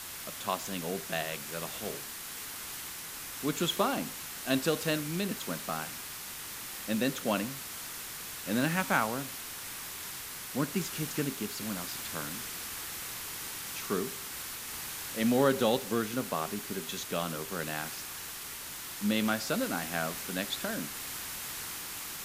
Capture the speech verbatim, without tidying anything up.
of tossing old bags at a hole. Which was fine, until ten minutes went by, and then twenty, and then a half hour. Weren't these kids going to give someone else a turn? True. A more adult version of Bobby could have just gone over and asked, "May my son and I have the next turn?"